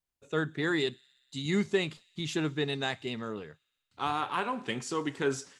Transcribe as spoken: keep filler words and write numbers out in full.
third period. Do you think he should have been in that game earlier? Uh, I don't think so, because